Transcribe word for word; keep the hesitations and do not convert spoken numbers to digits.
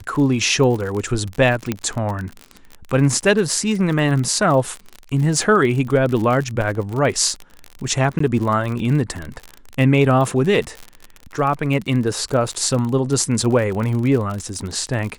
Cooley's shoulder, which was badly torn. But instead of seizing the man himself, in his hurry he grabbed a large bag of rice, which happened to be lying in the tent, and made off with it, dropping it in disgust some little distance away when he realized his mistake.